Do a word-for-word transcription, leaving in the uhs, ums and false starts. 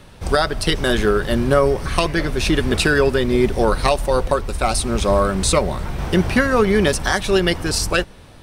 grab a tape measure and know how big of a sheet of material they need or how far apart the fasteners are and so on. Imperial units actually make this slightly